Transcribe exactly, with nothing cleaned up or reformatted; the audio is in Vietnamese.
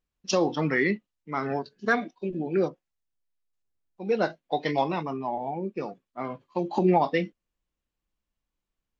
trâu ở trong đấy mà ngọt lắm không uống được. Không biết là có cái món nào mà nó kiểu ờ, không không ngọt ấy.